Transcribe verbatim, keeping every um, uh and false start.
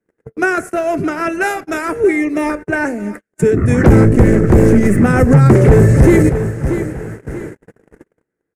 My soul, my love, my wheel, my flag. To the rocket, she's my rocket. She